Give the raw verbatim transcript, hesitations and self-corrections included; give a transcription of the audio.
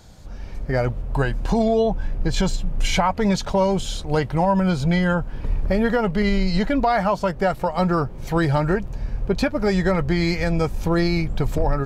They got a great pool. It's just shopping is close. Lake Norman is near. And you're going to be, you can buy a house like that for under three hundred, but typically you're going to be in the three to four hundred